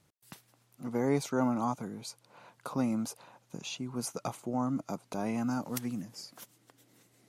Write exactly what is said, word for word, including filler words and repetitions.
Various Roman authors claims that she was a form of Diana or Venus.